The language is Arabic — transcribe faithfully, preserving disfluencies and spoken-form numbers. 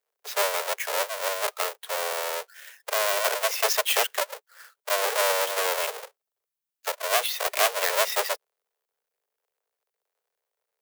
صار شغل وقت وأرضي سياسة شركة وأرضي طب ليش سنتين يعني سياسة